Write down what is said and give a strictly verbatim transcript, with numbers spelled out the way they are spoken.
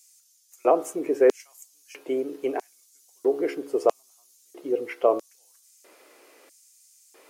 Pflanzengesellschaften stehen in einem ökologischen Zusammenhang mit ihrem Standort.